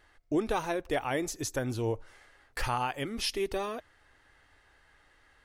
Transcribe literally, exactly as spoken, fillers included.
Unterhalb der eins ist dann so K M steht da.